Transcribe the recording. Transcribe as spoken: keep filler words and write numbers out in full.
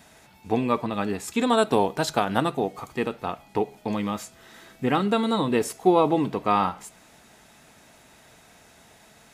ボンがこんな感じで、スキルマだと確かななこ確定だったと思います。で、ランダムなのでスコアボムとか、